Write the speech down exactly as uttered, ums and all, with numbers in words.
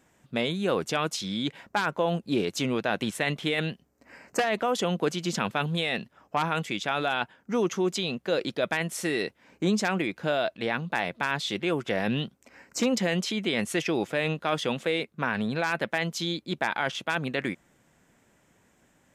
没有交集，罢工也进入到第三天。在高雄国际机场方面，华航取消了入出境各一个班次，影响旅客两百八十六人。清晨七点四十五分，高雄飞马尼拉的班机一百二十八名的旅